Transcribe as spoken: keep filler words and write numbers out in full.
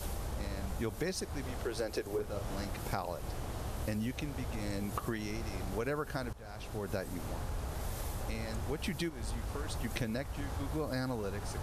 And you'll basically be presented with a blank palette. And you can begin creating whatever kind of dashboard that you want. And what you do is you first, you connect your Google Analytics